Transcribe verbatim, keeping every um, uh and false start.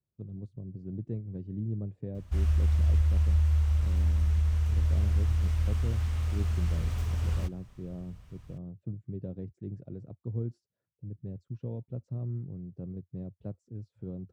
So, dann muss man 'n bisschen mitdenken, welche Linie man fährt, wo ist vielleicht 'ne Eisplatte. Ähm, und auf der anderen Seite ist 'ne Strecke durch den Wald. Mittlerweile hast du ja circa fünf Meter rechts, links alles abgeholzt, damit mehr Zuschauer Platz haben und damit mehr Platz ist für 'n